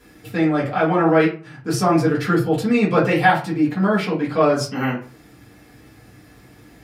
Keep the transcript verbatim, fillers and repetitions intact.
thing. Like, I want to write the songs that are truthful to me, but they have to be commercial because mm-hmm.